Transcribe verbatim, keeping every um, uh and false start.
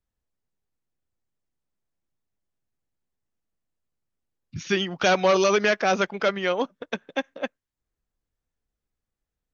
Sim, o cara mora lá na minha casa com um caminhão.